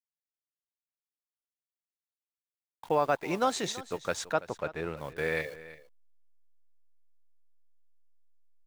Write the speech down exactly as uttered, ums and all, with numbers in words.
怖がって、イノシシとかシカとか出るので、